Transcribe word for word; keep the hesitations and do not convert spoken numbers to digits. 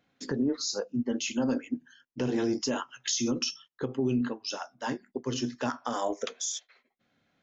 Abstenir-se intencionadament de realitzar accions que puguin causar dany o perjudicar a altres.